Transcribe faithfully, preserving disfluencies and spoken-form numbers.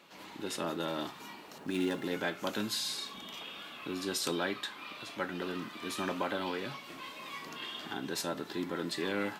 These are the media playback buttons. This is just a light. This button doesn't, there's not a button over here. And these are the three buttons here.